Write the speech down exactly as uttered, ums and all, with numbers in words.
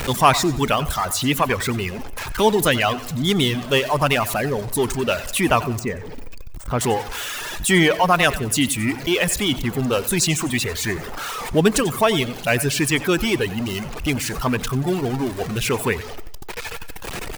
文化署部长塔奇发表声明，高度赞扬移民为澳大利亚繁荣做出的巨大贡献。他说，据澳大利亚统计局 A S B 提供的最新数据显示，我们正欢迎来自世界各地的移民，并使他们成功融入我们的社会。